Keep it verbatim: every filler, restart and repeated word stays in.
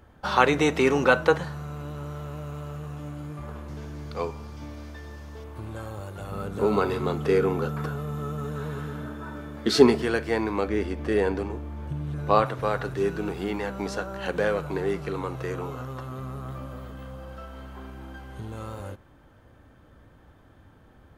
හරි දේ තේරුම් ගත්තද? ඔව්. ඔව් මනේ මම තේරුම් ගත්තා. ඉසිනි කියලා කියන්නේ මගේ හිතේ ඇඳුණු පාට පාට දේදුණු හීනයක් මිසක් හැබෑවක් නෙවෙයි කියලා මම තේරුම් ගත්තා.